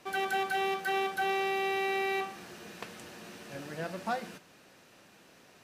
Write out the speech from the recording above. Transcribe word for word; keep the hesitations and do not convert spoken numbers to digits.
And we have a pipe.